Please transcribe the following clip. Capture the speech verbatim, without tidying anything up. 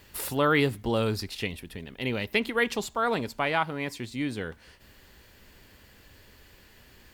flurry of blows exchanged between them. Anyway, thank you, Rachel Sperling. It's by Yahoo Answers user.